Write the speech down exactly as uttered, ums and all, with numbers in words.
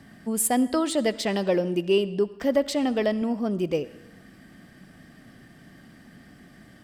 ಸಂತೋಷದ ಕ್ಷಣಗಳೊಂದಿಗೆ ದುಃಖದ ಕ್ಷಣಗಳನ್ನು ಹೊಂದಿದೆ.